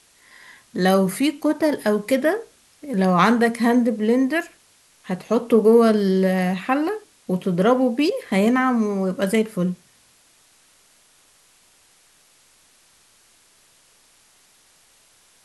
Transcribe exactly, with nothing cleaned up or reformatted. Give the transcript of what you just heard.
لو في كتل او كده، لو عندك هاند بلندر هتحطه جوه الحلة وتضربه بيه هينعم ويبقى زي الفل.